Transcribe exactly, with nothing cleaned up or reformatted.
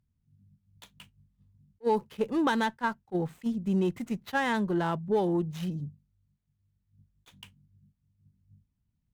Oke mgbanaka kọfị dị n'etiti triangle abụọ ojii.